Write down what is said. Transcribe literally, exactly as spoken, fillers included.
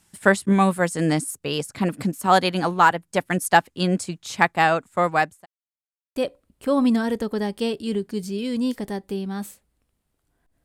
first movers in this space, kind of consolidating a lot of different stuff into checkout for websites. で、興味のあるとこだけゆるく自由に語っています。